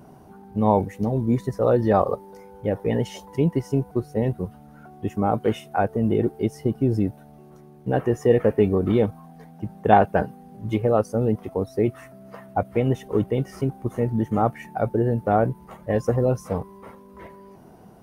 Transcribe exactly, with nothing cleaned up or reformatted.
novos não vistos em sala de aula, e apenas trinta e cinco por cento dos mapas atenderam esse requisito. Na terceira categoria, que trata de relação entre conceitos, apenas oitenta e cinco por cento dos mapas apresentaram essa relação.